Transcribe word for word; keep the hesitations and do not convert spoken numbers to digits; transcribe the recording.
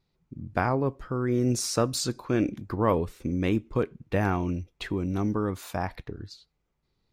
Ballypurine's subsequent growth may put down to a number of factors.